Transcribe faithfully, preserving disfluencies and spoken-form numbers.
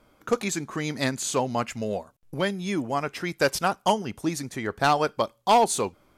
cookies and cream, and so much more. When you want a treat that's not only pleasing to your palate, but also